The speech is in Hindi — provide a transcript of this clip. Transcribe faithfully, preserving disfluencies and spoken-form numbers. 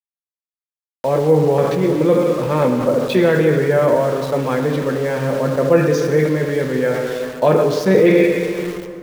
और वो बहुत ही मतलब हाँ, अच्छी गाड़ी है भैया और उसका माइलेज बढ़िया है और डबल डिस्क ब्रेक में भी है भैया और उससे एक